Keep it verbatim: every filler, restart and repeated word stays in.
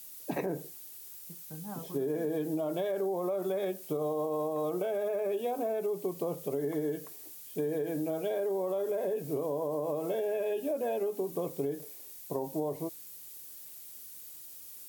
Sinna nerulla leittole ja neru tutostri. Sinna nerulla leittole ja neru tutostri. Prokuosu.